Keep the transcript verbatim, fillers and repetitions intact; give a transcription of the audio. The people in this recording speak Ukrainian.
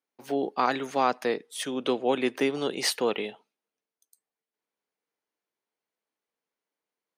вуалювати цю доволі дивну історію.